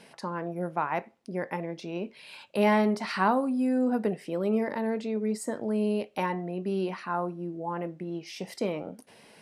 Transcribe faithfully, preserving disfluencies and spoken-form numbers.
on your vibe, your energy, and how you have been feeling your energy recently, and maybe how you want to be shifting